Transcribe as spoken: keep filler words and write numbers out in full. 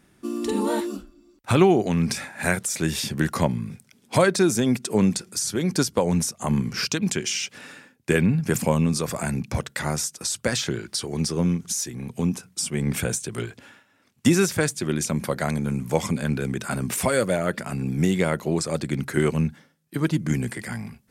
Hallo und herzlich willkommen. Heute singt und swingt es bei uns am Stimmtisch, denn wir freuen uns auf einen Podcast-Special zu unserem Sing- und Swing-Festival. Dieses Festival ist am vergangenen Wochenende mit einem Feuerwerk an mega großartigen Chören über die Bühne gegangen.